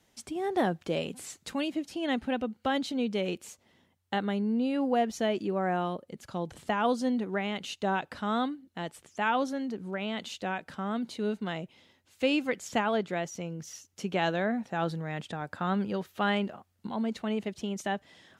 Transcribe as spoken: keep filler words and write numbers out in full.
Stand-up dates. twenty fifteen, I put up a bunch of new dates at my new website U R L. It's called thousand ranch dot com. That's thousand ranch dot com. Two of my favorite salad dressings together, thousand ranch dot com. You'll find all my twenty fifteen stuff.